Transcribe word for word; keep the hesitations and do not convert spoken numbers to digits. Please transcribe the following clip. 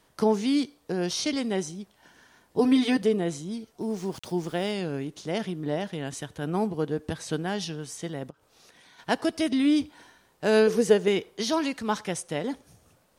qu'on vit euh, chez les nazis, au milieu des nazis, où vous retrouverez euh, Hitler, Himmler et un certain nombre de personnages euh, célèbres. À côté de lui, euh, vous avez Jean-Luc Marcastel,